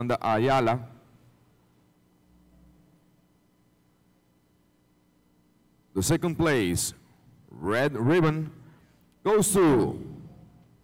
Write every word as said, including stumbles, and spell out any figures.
அந்த Ayala the second place red ribbon goes to